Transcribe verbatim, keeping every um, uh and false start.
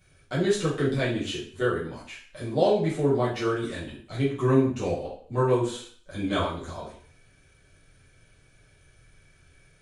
I missed her companionship very much, and long before my journey ended, I had grown dull, morose, and melancholy.